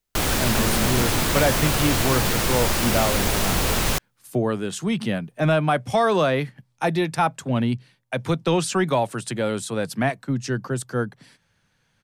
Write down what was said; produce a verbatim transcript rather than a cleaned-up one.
But I think he's worth to throw a few dollars around for this weekend. And then my parlay, I did a top twenty. I put those three golfers together. So that's Matt Kuchar, Chris Kirk,